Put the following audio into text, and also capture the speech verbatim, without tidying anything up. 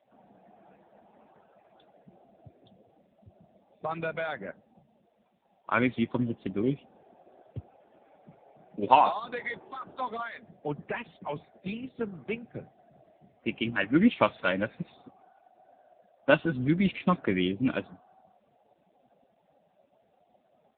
Van der Berge. Alex, wie kommt jetzt hier durch? Oha. Oh, der geht fast noch rein. Und das aus diesem Winkel. Der ging halt wirklich fast rein. Das ist, das ist wirklich knapp gewesen. Also